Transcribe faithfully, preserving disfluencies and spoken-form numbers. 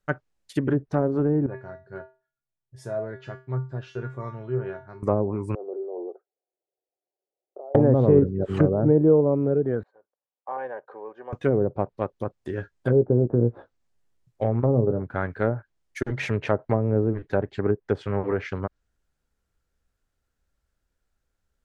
Bak, kibrit tarzı değil de kanka. Mesela böyle çakmak taşları falan oluyor ya. Hem daha uzun ömürlü olur. Aynen Ondan şey alırım yanına ben. sürtmeli olanları diyorsun. Aynen, kıvılcım atıyor böyle pat pat pat diye. Evet evet evet. Ondan alırım kanka. Çünkü şimdi çakmağın gazı biter. Kibrit de sonra uğraşılmaz.